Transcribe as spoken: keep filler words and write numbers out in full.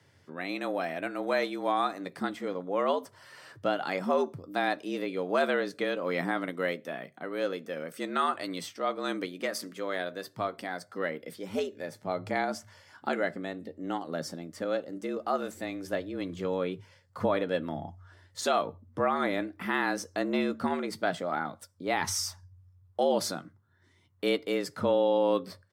rain away. I don't know where you are in the country or the world, but I hope that either your weather is good or you're having a great day. I really do. If you're not and you're struggling, but you get some joy out of this podcast, great. If you hate this podcast, I'd recommend not listening to it and do other things that you enjoy quite a bit more. So, Brian has a new comedy special out. Yes. Awesome. It is called